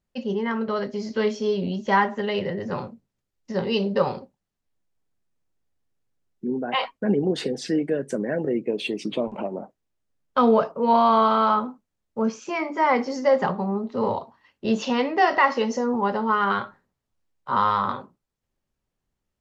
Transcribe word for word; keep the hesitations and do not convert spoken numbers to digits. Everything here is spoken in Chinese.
体力那么多的，就是做一些瑜伽之类的这种这种运动。明白。哎，那你目前是一个怎么样的一个学习状态呢？哦，我我我现在就是在找工作。以前的大学生活的话，啊、